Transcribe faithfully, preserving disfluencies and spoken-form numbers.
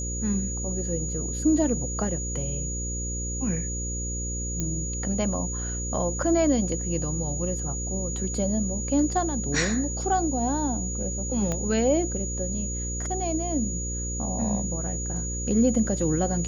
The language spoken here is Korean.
음. 거기서 인제 승자를 못 가렸대. 헐. 음 근데 뭐 어 큰애는 인제 그게 너무 억울해서 왔고 둘째는 "뭐 괜찮아." 너무 쿨한 거야. 그래서 어머. "왜?" 그랬더니 큰애는 어 음. 뭐랄까 일이 등까지 올라간